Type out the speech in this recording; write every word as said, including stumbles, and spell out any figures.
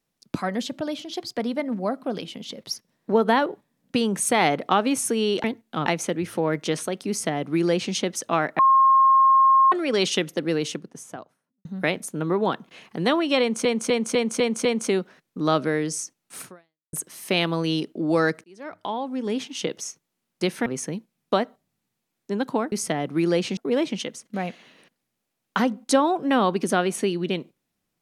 partnership relationships, but even work relationships. Well, that being said, obviously, uh, I've said before, just like you said, relationships are one relationship, the relationship with the self, mm-hmm. right? So number one. And then we get into, into, into, into, into, into lovers, friends, family, work. These are all relationships. Different, obviously, but in the core, you said relation, relationships. Right. I don't know, because obviously we didn't